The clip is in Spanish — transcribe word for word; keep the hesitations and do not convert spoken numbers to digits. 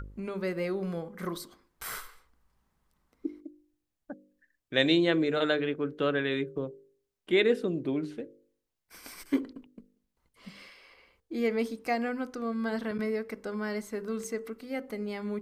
Nube de humo ruso. La niña miró al agricultor y le dijo, ¿quieres un dulce? Y el mexicano no tuvo más remedio que tomar ese dulce porque ya tenía mucho